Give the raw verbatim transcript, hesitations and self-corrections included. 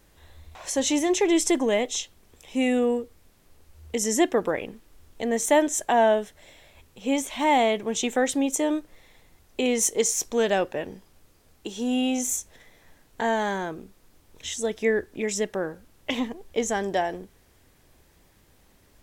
So she's introduced to Glitch, who is a zipper brain, in the sense of his head, when she first meets him, is is split open. He's, um, she's like, your your zipper is undone.